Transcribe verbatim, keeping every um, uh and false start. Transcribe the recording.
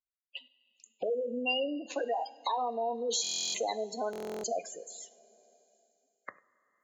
It was named for the Alamo Mission, San Antonio, Texas.